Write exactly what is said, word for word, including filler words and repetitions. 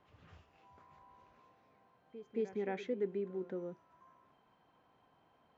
песни рашида бейбутова.